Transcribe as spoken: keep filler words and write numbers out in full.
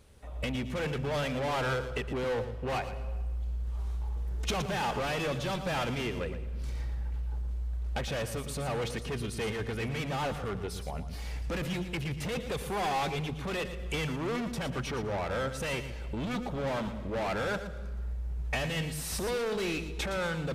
and you put it into boiling water, it will what? Jump out, right? It'll jump out immediately. Actually, I somehow wish the kids would stay here because they may not have heard this one. But if you if you take the frog and you put it in room temperature water, say lukewarm water, and then slowly turn the